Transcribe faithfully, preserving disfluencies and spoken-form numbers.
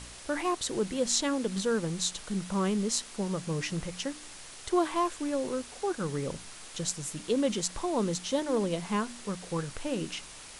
Perhaps it would be a sound observance to confine this form of motion picture to a half reel or quarter reel, just as the Images poem is generally a half or quarter page.